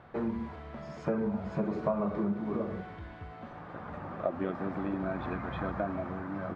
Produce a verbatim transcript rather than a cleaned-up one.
Sem se dostal na tu hru. A byl ze Zlína, že došel tam na vojnu.